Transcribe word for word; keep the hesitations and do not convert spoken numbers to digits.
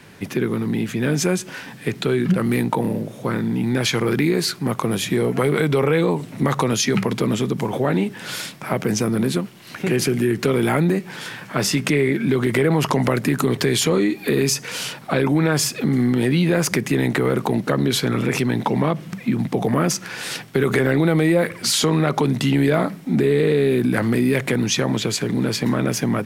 Ministerio de Economía y Finanzas. Estoy también con Juan Ignacio Rodríguez, más conocido, Dorrego, más conocido por todos nosotros por Juani, estaba pensando en eso, que es el director de la ANDE. Así que lo que queremos compartir con ustedes hoy es algunas medidas que tienen que ver con cambios en el régimen COMAP y un poco más, pero que en alguna medida son una continuidad de las medidas que anunciamos hace algunas semanas en materia